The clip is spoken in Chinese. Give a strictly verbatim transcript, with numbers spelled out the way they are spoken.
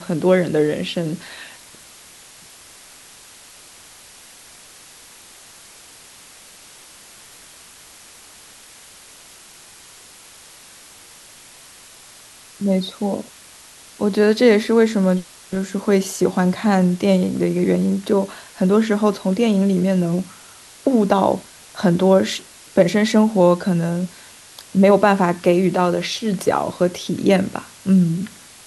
很多人的人生。没错，我觉得这也是为什么就是会喜欢看电影的一个原因。就很多时候从电影里面能悟到很多是本身生活可能没有办法给予到的视角和体验吧。嗯。